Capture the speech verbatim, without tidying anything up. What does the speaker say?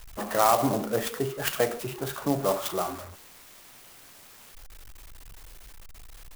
Graben und östlich erstreckt sich das Knoblauchsland.